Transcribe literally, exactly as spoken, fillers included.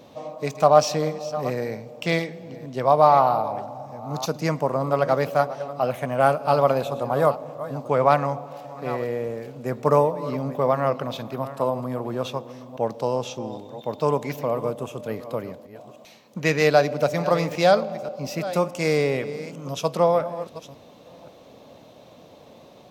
esta base eh, que llevaba mucho tiempo rodando la cabeza al general Álvarez de Sotomayor, un cuevano eh, de pro y un cuevano al que nos sentimos todos muy orgullosos por todo, su, por todo lo que hizo a lo largo de toda su trayectoria. Desde la Diputación Provincial, insisto que nosotros